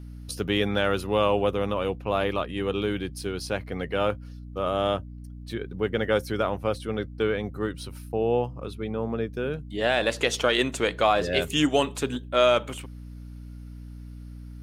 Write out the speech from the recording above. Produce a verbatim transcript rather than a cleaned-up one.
to be in there as well, whether or not he'll play, like you alluded to a second ago. But uh, do, we're going to go through that one first. Do you want to do it in groups of four, as we normally do? Yeah, let's get straight into it, guys. Yeah. If you want to... Uh,